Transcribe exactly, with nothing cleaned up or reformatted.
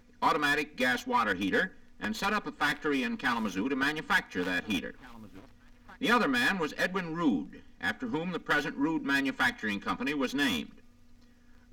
automatic gas water heater and set up a factory in Kalamazoo to manufacture that heater. The other man was Edwin Rood, after whom the present Rood Manufacturing Company was named.